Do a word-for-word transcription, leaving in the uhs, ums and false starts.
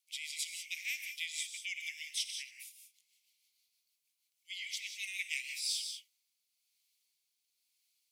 Jesus on our behalf, and Jesus would do it in their own strength. We usually run out of gas.